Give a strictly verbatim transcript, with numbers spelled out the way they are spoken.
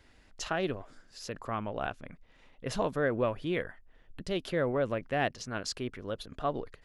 "Title," said Cromwell, laughing, "is all very well here, but take care a word like that does not escape your lips in public."